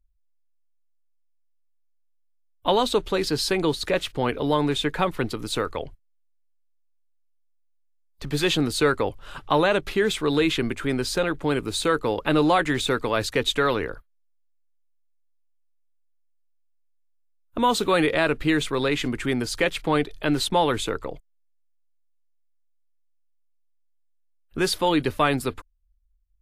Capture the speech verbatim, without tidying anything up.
I'll also place a single sketch point along the circumference of the circle. To position the circle, I'll add a Pierce relation between the center point of the circle and the larger circle I sketched earlier. I'm also going to add a Pierce relation between the sketch point and the smaller circle. This fully defines the